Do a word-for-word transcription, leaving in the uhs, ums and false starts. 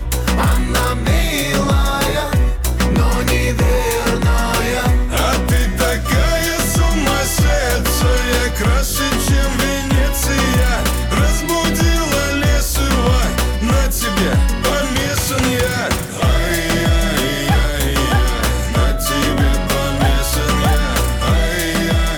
Она милая, но неверная. А ты такая сумасшедшая, краше, чем Венеция. Разбудила лешего, на тебе помешан я. Ай-яй-яй, на тебе помешан я.